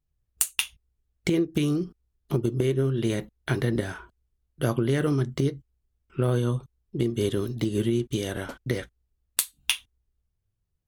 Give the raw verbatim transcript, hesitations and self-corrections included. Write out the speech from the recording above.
Tyen piny obedo liet adada dok lyeto madit loyo bedo digri pyera dek.